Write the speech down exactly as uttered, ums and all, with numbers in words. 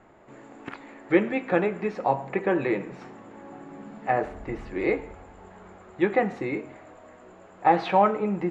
When we connect this optical lens as this way, you can see as shown in this